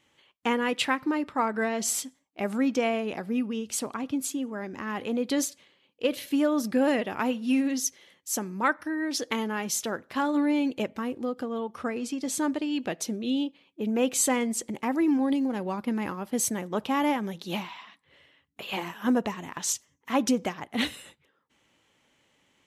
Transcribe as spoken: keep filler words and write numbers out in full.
And I track my progress every day, every week, so I can see where I'm at. And it just, it feels good. I use some markers and I start coloring. It might look a little crazy to somebody, but to me, it makes sense. And every morning when I walk in my office and I look at it, I'm like, yeah, yeah, I'm a badass. I did that.